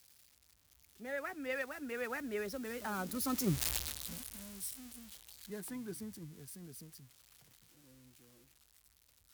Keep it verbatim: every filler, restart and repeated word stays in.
Maybe what? Maybe what? Maybe what? Maybe so maybe uh do something. Yeah, sing the same thing. Yeah, sing the same thing.